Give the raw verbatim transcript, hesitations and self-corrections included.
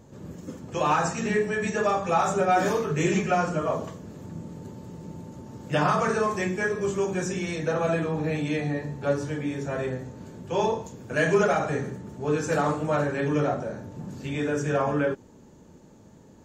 तो आज की डेट में भी जब आप क्लास लगा रहे हो तो डेली क्लास लगाओ। यहां पर जब हम देखते हैं तो कुछ लोग जैसे ये इधर वाले लोग हैं, ये हैं, गर्ल्स में भी ये सारे हैं, तो रेगुलर आते हैं। वो जैसे राम कुमार है, रेगुलर आता है, ठीक है, इधर से राहुल